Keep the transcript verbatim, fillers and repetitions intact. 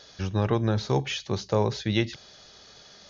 Международное сообщество стало свидетелем